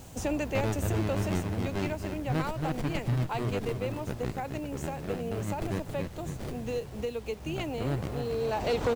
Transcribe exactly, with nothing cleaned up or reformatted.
De T H C, entonces yo quiero hacer un llamado también a que debemos dejar de minimizar, de minimizar los efectos de, de lo que tiene la, el